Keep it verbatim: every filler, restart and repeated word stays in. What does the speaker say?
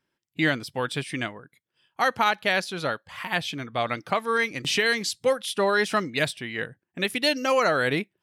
here on the Sports History Network. Our podcasters are passionate about uncovering and sharing sports stories from yesteryear. And if you didn't know it already,